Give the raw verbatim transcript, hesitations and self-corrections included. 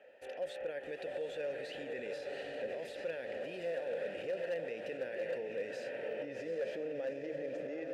Afspraak met de bosuilgeschiedenis. Een afspraak die hij al een heel klein beetje nagekomen is. Die sind ja schon mein Lieblingslied.